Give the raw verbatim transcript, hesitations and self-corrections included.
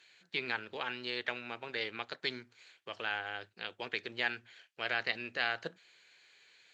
chuyên ngành của anh như trong vấn đề marketing hoặc là uh, quản trị kinh doanh. Ngoài ra thì anh uh, thích